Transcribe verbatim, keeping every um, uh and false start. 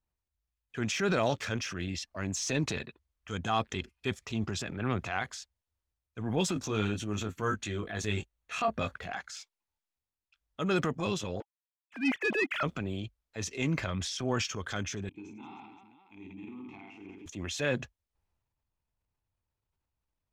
To ensure that all countries are incented to adopt a fifteen percent minimum tax, the proposal includes what is referred to as a top-up tax. Under the proposal, the company has income sourced to a country that is not fifty percent.